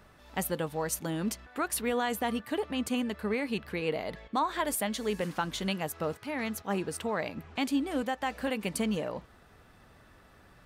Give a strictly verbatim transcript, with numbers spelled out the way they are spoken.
As the divorce loomed, Brooks realized that he couldn't maintain the career he'd created. Mal had essentially been functioning as both parents while he was touring, and he knew that that couldn't continue.